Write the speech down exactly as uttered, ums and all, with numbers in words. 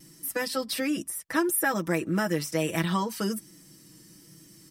Special treats. Come celebrate Mother's Day at Whole Foods.